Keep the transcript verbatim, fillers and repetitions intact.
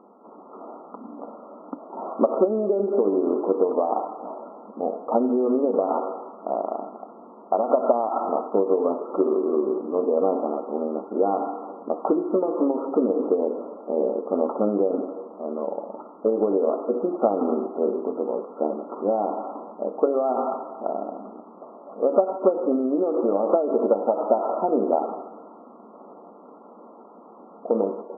まあ、権限という言葉、もう漢字を見れば、あ, あらかた、まあ、想像がつくのではないかなと思いますが、まあ、クリスマスも含めて、えー、この権限、あの英語ではエピファニーという言葉を使いますが、これは私たちに命を与えてくださった神がこの